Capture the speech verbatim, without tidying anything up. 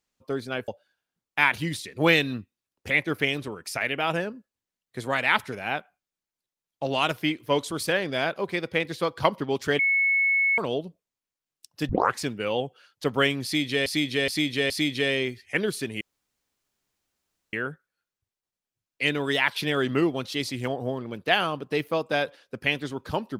Thursday Night Football at Houston when Panther fans were excited about him. Because right after that, a lot of folks were saying that, okay, the Panthers felt comfortable trading Arnold to Jacksonville to bring C J, C J, C J, C J Henderson here in a reactionary move once J C Horn went down, but they felt that the Panthers were comfortable